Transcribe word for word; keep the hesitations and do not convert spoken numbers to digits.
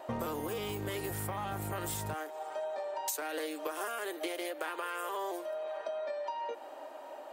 but we ain't make it far from the start. So I left you behind and did it by my own.